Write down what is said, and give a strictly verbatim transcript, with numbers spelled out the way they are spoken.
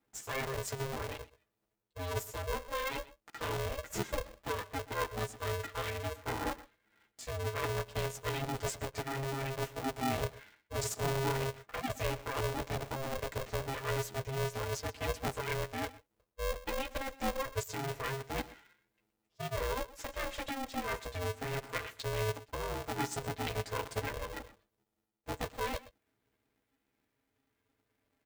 Silence warning. Now, some of my colleagues thought that that was unkind of her to advocate spending with respect to her morning before the, the school morning. I would say probably people would be completely honest with you as long as her kids were fine with it. And even if they weren't necessarily fine with it, you know, sometimes you do what you have to do for your craft and make the rest of the day you talk to them. But the point